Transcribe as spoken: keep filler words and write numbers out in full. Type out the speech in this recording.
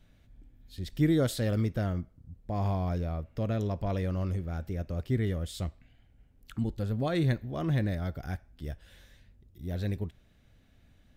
Siis kirjoissa ei ole mitään pahaa ja todella paljon on hyvää tietoa kirjoissa, mutta se vaihe, vanhenee aika äkkiä ja se niinku